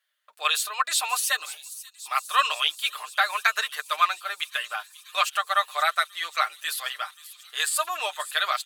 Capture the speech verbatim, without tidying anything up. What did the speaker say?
ପରିଶ୍ରମଟି ସମସ୍ୟା ନୁହେଁ, ମାତ୍ର ନଈକି ଘଣ୍ଟା ଘଣ୍ଟା ଧରି କ୍ଷେତମାନଙ୍କରେ ବିତାଇବା, କଷ୍ଟକର ଖରା ତାତି ଓ କ୍ଳାନ୍ତି ସହିବା, ଏସବୁ ମୋ ପକ୍ଷରେ ବାସ୍ତ